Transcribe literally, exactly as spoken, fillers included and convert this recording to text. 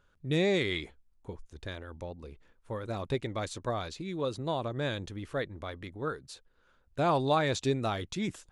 "Nay," quoth the Tanner boldly, for, though taken by surprise, he was not a man to be frightened by big words. "Thou liest in thy teeth,